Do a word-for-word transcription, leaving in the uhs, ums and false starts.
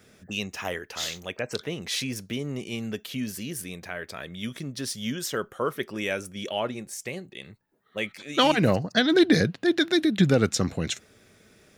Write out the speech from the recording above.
the entire time. Like, that's a thing. She's been in the Q Zs the entire time. You can just use her perfectly as the audience stand-in. Like, no, you, I know, and they did. They did. They did do that at some points.